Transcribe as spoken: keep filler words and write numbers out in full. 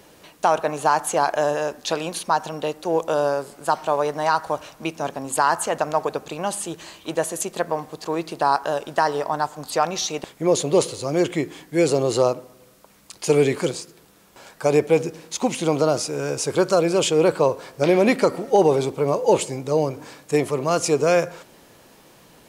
Ta organizacija Čelincu, smatram da je tu zapravo jedna jako bitna organizacija, da mnogo doprinosi i da se svi trebamo potruditi da i dalje ona funkcioniše. Imao sam dosta zamjerki vezano za Crveni krst. Kad je pred Skupštinom danas sekretar izašao i rekao da nema nikakvu obavezu prema opštini da on te informacije daje,